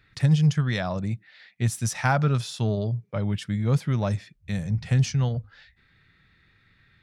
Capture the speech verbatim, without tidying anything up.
Attention to reality. It's this habit of soul by which we go through life, intentional